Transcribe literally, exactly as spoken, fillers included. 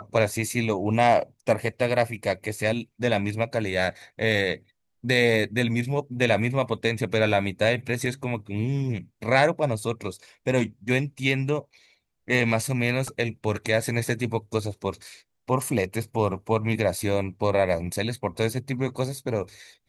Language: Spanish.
por así decirlo, una tarjeta gráfica que sea de la misma calidad, eh, de, del mismo, de la misma potencia, pero a la mitad del precio es como que mm, raro para nosotros. Pero yo entiendo eh, más o menos el por qué hacen este tipo de cosas, por, por fletes, por, por migración, por aranceles, por todo ese tipo de cosas, pero